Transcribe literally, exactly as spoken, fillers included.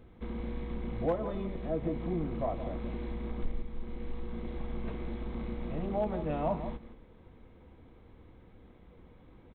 Boiling as a cooling process. Any moment now.